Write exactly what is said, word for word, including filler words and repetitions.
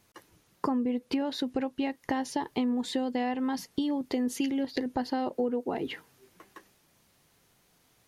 Convirtió su propia casa en museo de armas y utensilios del pasado uruguayo.